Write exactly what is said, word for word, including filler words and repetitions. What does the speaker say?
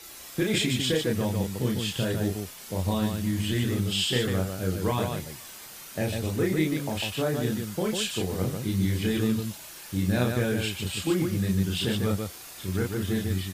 finishing second on the points table behind New Zealand's Sarah O'Reilly. As the leading Australian point scorer in New Zealand, he now goes to Sweden in December to represent his